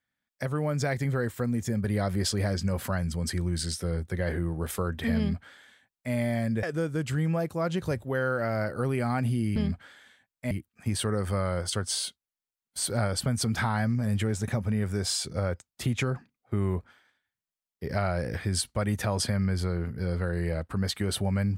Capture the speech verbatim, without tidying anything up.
everyone's acting very friendly to him, but he obviously has no friends once he loses the the guy who referred to him. Mm-hmm. And the the dreamlike logic, like where uh, early on he mm. he, he sort of uh, starts uh, spends some time and enjoys the company of this uh, teacher who uh, his buddy tells him is a, a very uh, promiscuous woman,